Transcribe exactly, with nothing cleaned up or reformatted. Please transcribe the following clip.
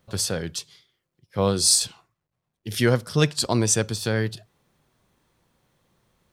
episode, because if you have clicked on this episode